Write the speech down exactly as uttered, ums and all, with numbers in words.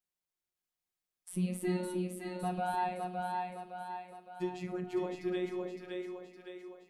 See you soon. See you soon. Bye bye. Bye bye. Bye bye. Did you enjoy today? Today? Today?